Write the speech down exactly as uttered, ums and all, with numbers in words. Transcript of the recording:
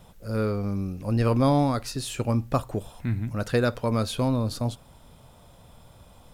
Euh, on est vraiment axé sur un parcours. Mmh. On a travaillé la programmation dans le sens